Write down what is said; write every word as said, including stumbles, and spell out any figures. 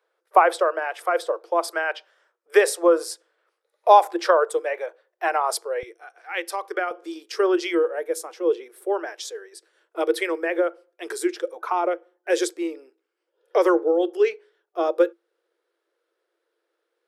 five-star match, five-star plus match. This was off the charts, Omega and Ospreay. I talked about the trilogy, or I guess not trilogy, four-match series uh, between Omega and Kazuchika Okada as just being otherworldly. Uh, but